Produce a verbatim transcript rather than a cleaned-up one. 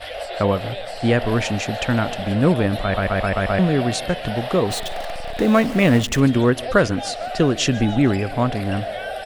However, the apparition should turn out to be no vampire, only a respectable ghost. They might manage to endure its presence, till it should be weary of haunting them.